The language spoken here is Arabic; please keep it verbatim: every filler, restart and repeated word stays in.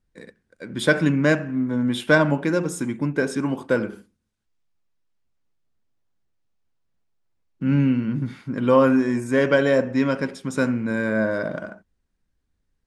بشكل ما م- مش فاهمه كده، بس بيكون تأثيره مختلف. امم اللي هو ازاي بقى لي قد ايه ما اكلتش مثلا آه،